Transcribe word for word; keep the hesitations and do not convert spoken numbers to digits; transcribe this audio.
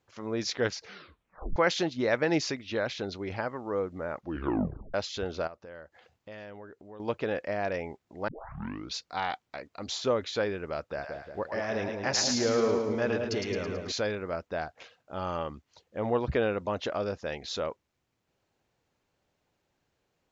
from Lead Scripts. Questions, you have any suggestions? We have a roadmap. We have questions out there, and we're we're looking at adding languages. I, I I'm so excited about that. We're adding S E O metadata. I'm excited about that, um, and we're looking at a bunch of other things. So